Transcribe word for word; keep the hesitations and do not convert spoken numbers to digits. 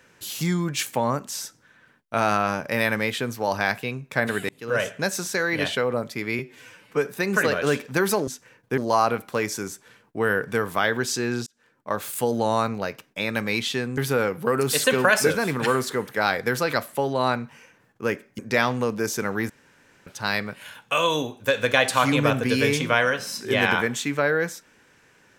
huge fonts uh, and animations while hacking. Kind of ridiculous. Right. Necessary yeah. to show it on T V. But things Pretty like much. like there's a, there's a lot of places where their viruses are full on like animation. There's a rotoscope. It's impressive. There's not even a rotoscoped guy. There's like a full on like download this in a reasonable time. Oh, the the guy talking about the being Da Vinci virus? In yeah. the Da Vinci virus.